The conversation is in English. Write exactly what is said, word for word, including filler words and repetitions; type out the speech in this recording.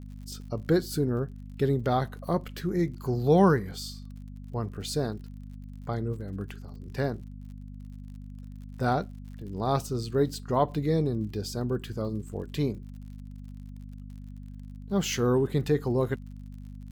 a bit sooner, getting back up to a glorious one percent by November two thousand ten. That didn't last as rates dropped again in December two thousand fourteen. Now sure, we can take a look at